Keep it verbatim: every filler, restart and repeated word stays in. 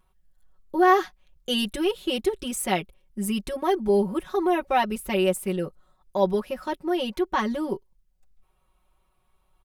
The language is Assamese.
ৱাহ! এইটোৱেই সেইটো টি ছাৰ্ট যিটো মই বহুত সময়ৰ পৰা বিচাৰি আছিলোঁ। অৱশেষত মই এইটো পালোঁ।